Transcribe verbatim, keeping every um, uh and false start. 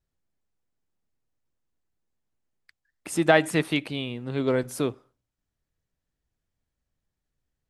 Que cidade você fica em, no Rio Grande do Sul?